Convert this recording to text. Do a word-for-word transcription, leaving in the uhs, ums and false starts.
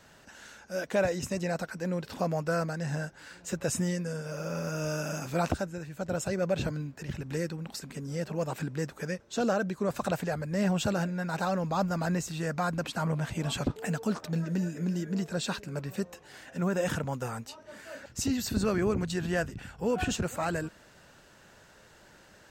كرئيس نادي نعتقد انه تخوا موندا معناها ست سنين في الاعتقاد في فتره صعيبه برشا من تاريخ البلاد ونقص الامكانيات والوضع في البلاد وكذا. ان شاء الله ربي يكون وفقنا في اللي عملناه، وان شاء الله نتعاونوا مع بعضنا مع الناس اللي جايه بعدنا باش نعملوا ما خير ان شاء الله. انا قلت من من اللي من اللي ترشحت المره اللي فاتت انه هذا اخر موندا عندي. سي يوسف الزواوي هو المدير الرياضي، هو باش يشرف على